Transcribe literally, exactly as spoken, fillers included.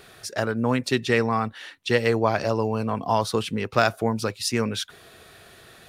at Anointed Jaylon, J A Y L O N, on all social media platforms like you see on the screen.